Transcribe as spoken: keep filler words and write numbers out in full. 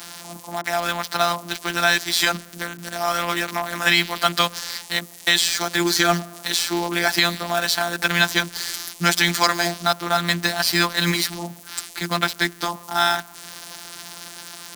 como ha quedado demostrado después de la decisión del delegado del Gobierno en Madrid. Por tanto, eh, es su atribución, es su obligación tomar esa determinación. Nuestro informe, naturalmente, ha sido el mismo que con respecto a